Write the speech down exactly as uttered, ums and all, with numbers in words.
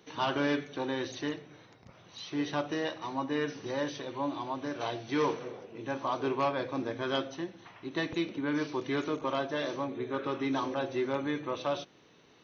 Third wave চলে এসছে, সেই সাথে আমাদের দেশ এবং আমাদের রাজ্য এটার প্রাদুর্ভাব এখন দেখা যাচ্ছে। এটাকে কিভাবে প্রতিহত করা যায় এবং বিগত দিন আমরা যেভাবে প্রশাসন